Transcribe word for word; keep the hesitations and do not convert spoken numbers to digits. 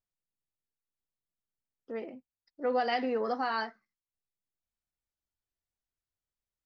对，如果来旅游的话，